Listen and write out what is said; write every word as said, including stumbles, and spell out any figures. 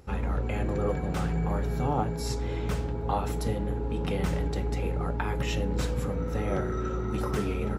Our analytical mind, our thoughts often begin and dictate our actions. From there, we create our